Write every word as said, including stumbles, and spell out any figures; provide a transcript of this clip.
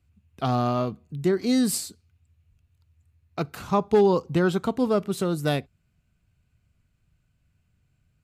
Uh, there is a couple, there's a couple of episodes that